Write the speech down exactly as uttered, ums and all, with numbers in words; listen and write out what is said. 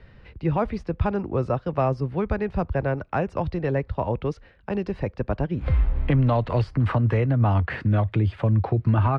Die häufigste Pannenursache war sowohl bei den Verbrennern als auch den Elektroautos eine defekte Batterie. Im Nordosten von Dänemark, nördlich von Kopenhagen,